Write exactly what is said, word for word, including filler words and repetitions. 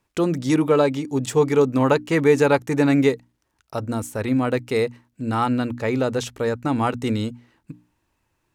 ಅಷ್ಟೊಂದ್ ಗೀರುಗಳಾಗಿ ಉಜ್ಜ್ಹೋಗಿರೋದ್ ನೋಡಕ್ಕೇ ಬೇಜಾರಾಗ್ತಿದೆ ನಂಗೆ. ಅದ್ನ ಸರಿ ಮಾಡಕ್ಕೆ ನಾನ್ ನನ್ ಕೈಲಾದಷ್ಟ್ ಪ್ರಯತ್ನ ಮಾಡ್ತೀನಿ.